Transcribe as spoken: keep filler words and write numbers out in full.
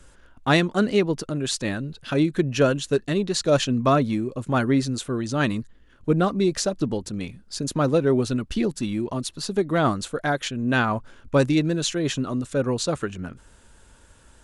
I am unable to understand how you could judge that any discussion by you of my reasons for resigning would not be acceptable to me, since my letter was an appeal to you on specific grounds for action now by the administration on the federal suffrage amendment.